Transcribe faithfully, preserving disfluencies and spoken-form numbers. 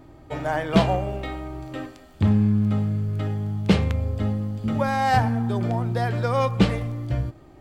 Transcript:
All night long, where the one that loved me